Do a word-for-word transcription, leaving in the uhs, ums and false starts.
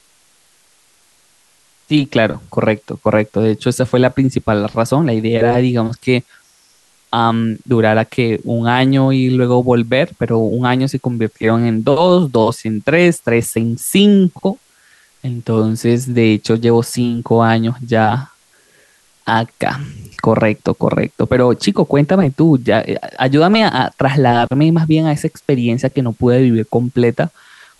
Sí, claro, correcto, correcto. De hecho, esa fue la principal razón. La idea era, digamos, que am, durara que un año y luego volver, pero un año se convirtieron en dos, dos en tres, tres en cinco. Entonces, de hecho, llevo cinco años ya acá. Correcto, correcto. Pero chico, cuéntame tú, ya, eh, ayúdame a, a trasladarme más bien a esa experiencia que no pude vivir completa